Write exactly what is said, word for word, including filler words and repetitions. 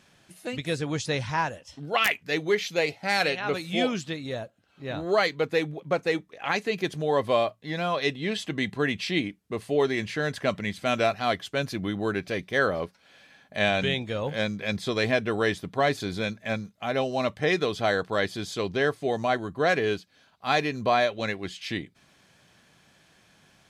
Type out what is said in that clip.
Think, because they wish they had it. Right. They wish they had it. They haven't before. used it yet. Yeah. Right. But they, but they, I think it's more of a, you know, it used to be pretty cheap before the insurance companies found out how expensive we were to take care of. And, Bingo. And, and so they had to raise the prices. And, and I don't want to pay those higher prices. So therefore, my regret is I didn't buy it when it was cheap.